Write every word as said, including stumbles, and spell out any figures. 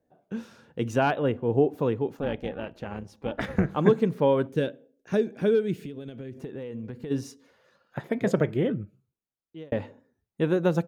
Exactly. Well, hopefully, hopefully I get that chance. But I'm looking forward to it. How how are we feeling about it then? Because I think it's a big game. Yeah, yeah. There's a